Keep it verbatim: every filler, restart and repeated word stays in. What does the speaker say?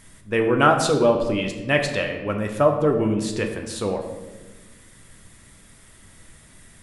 They were not so well pleased next day when they felt their wounds stiff and sore.